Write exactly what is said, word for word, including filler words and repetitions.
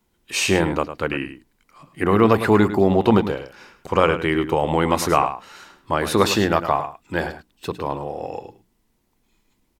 支援だったりいろいろな協力を求めて来られているとは思いますが、まあ、忙しい中ね、ちょっとあの